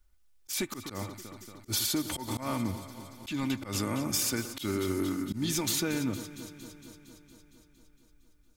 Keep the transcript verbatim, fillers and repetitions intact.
C'est Cota, ce programme qui n'en est pas un, cette euh, mise en scène